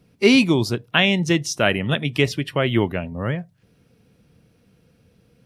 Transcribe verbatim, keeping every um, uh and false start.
Eagles at A N Z Stadium. Let me guess which way you're going, Maria.